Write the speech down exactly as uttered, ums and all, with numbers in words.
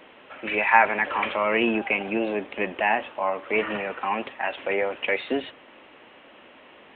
If you have an account already, you can use it with that or create a new account as per your choices.